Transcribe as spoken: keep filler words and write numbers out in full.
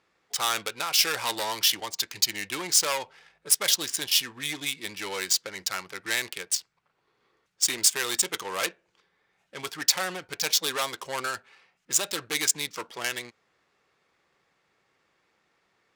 time, but not sure how long she wants to continue doing so, especially since she really enjoys spending time with her grandkids. Seems fairly typical, right? And with retirement potentially around the corner, is that their biggest need for planning?